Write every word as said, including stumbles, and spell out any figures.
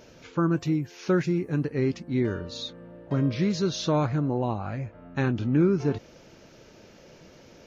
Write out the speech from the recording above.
infirmity thirty and eight years. When Jesus saw him lie, and knew that